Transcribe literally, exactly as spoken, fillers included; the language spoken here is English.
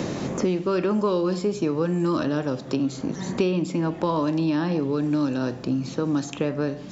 So you go, don't go overseas, you won't know a lot of things. You stay in Singapore only, ah, you won't know a lot of things. So must travel.